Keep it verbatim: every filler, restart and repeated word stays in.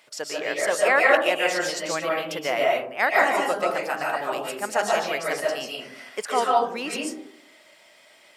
of the year. So Erica Anderson is joining me today. And Erica has a book that comes out in a couple weeks. It comes out January seventeenth. It's called Reasons